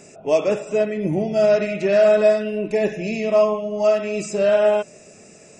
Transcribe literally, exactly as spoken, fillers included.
وبث منهما رجالا كثيرا ونساء